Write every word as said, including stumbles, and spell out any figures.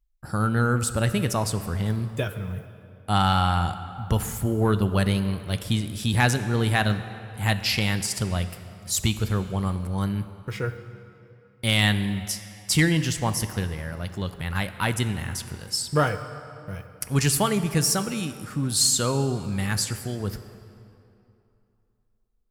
her nerves, but I think it's also for him. Definitely. Uh, before the wedding, like he he hasn't really had a had chance to like speak with her one on one. For sure. And Tyrion just wants to clear the air. Like, look, man, I, I didn't ask for this. Right. Right. Which is funny because somebody who's so masterful with